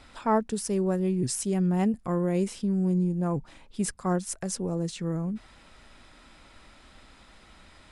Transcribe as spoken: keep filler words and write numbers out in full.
Hard to say whether you see a man or raise him when you know his cards as well as your own.